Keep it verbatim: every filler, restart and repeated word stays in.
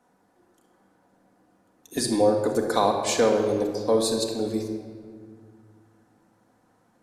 Is Mark of the Cop showing in the closest movie